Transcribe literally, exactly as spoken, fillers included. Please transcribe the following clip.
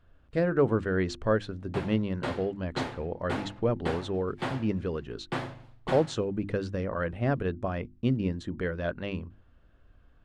Scattered over various parts of the Dominion of Old Mexico are these pueblos, or Indian villages, called so because they are inhabited by Indians who bear that name.